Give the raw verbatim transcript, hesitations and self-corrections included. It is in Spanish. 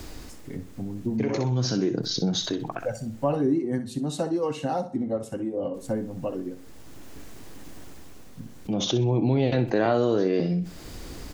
Que como un Creo que aún no ha salido, si no estoy mal. Hace un par de días. Si no salió ya, tiene que haber salido saliendo un par de días. No estoy muy, muy enterado de,